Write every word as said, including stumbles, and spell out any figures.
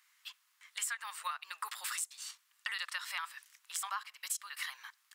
Les soldats envoient une GoPro Frisbee. Le docteur fait un vœu. Ils embarquent des petits pots de crème.